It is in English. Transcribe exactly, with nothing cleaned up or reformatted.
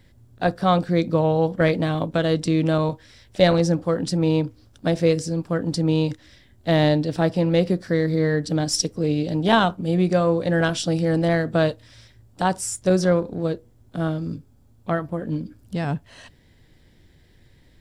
a concrete goal right now, but I do know family is important to me. My faith is important to me. And if I can make a career here domestically and yeah, maybe go internationally here and there, but that's, those are what um, are important. Yeah.